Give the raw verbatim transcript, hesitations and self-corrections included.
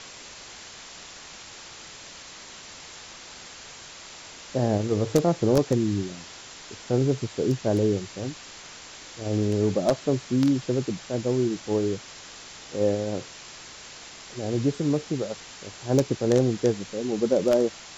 آه ببساطة عشان هو كان استنزف إسرائيل فعليا، فاهم؟ يعني وبقى أصلا في شبكة دفاع جوي قوية. آه يعني الجيش المصري بقى في في حالة قتالية ممتازة، فاهم؟ وبدأ بقى